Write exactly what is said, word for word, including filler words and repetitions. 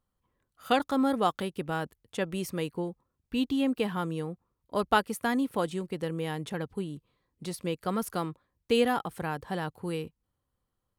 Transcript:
خڑقمر واقعے کے بعد چبیس مئی کو پی ٹی ایم کے حامیوں اور پاکستانی فوجیوں کے درمیان جھڑپ ہوئی جس میں کم از کم تیرہ افراد ہلاک ہوئے ۔